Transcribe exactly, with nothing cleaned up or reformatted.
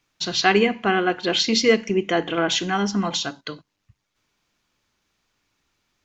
necessària per a l'exercici d'activitats relacionades amb el sector.